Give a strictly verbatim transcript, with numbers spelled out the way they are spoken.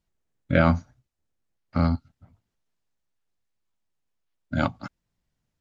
Ja, äh, ja.